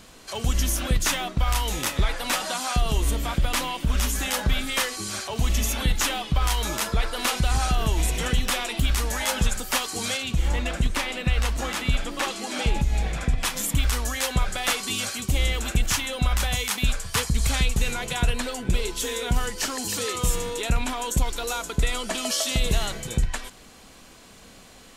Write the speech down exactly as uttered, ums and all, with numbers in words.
Or would you switch up on me like them other hoes? If I fell off, would you still be here? Or would you switch up on me like them other hoes? Girl, you gotta keep it real just to fuck with me. And if you can't, it ain't no point to even fuck with me. Just keep it real, my baby. If you can, we can chill, my baby. If you can't, then I got a new bitch. Isn't her true fix? Yeah, them hoes talk a lot, but they don't do shit. Nothing.